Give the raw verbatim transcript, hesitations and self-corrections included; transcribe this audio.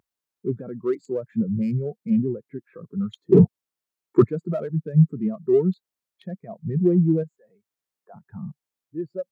We've got a great selection of manual and electric sharpeners too. For just about everything for the outdoors, check out midway U S A dot com. This up